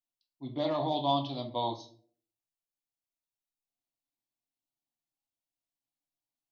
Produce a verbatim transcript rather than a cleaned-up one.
We better hold on to them both.